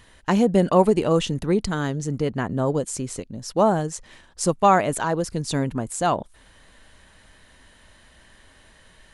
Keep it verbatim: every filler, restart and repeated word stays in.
I had been over the ocean three times and did not know what seasickness was, so far as I was concerned myself.